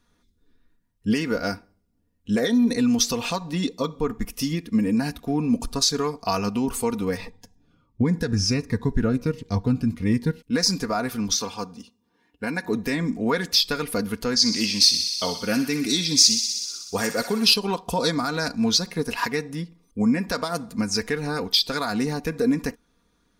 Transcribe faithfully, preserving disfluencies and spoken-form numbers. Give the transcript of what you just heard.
ليه بقى؟ لأن المصطلحات دي أكبر بكتير من إنها تكون مقتصرة على دور فرد واحد، وإنت بالذات ككوبي رايتر أو كونتنت كريتور لازم تبقى عارف المصطلحات دي، لأنك قدام وارد تشتغل في advertising agency أو branding agency، وهيبقى كل شغلك قائم على مذاكرة الحاجات دي، وإن أنت بعد ما تذاكرها وتشتغل عليها تبدأ إن أنت